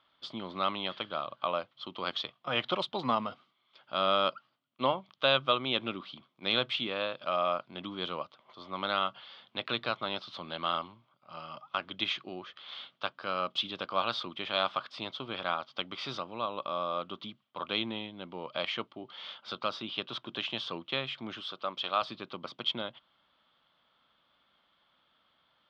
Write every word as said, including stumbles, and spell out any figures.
trestního oznámení a tak dále, ale jsou to hackři. A jak to rozpoznáme? Uh, no, to je velmi jednoduchý. Nejlepší je uh, nedůvěřovat. To znamená neklikat na něco, co nemám, a když už, tak přijde takováhle soutěž a já fakt chci něco vyhrát, tak bych si zavolal do té prodejny nebo e-shopu a zeptal se jich, je to skutečně soutěž, můžu se tam přihlásit, je to bezpečné?